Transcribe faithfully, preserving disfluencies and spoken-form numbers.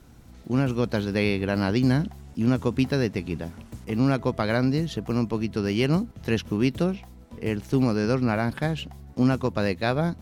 unas gotas de granadina y una copita de tequila. En una copa grande se pone un poquito de hielo, tres cubitos, el zumo de dos naranjas, una copa de cava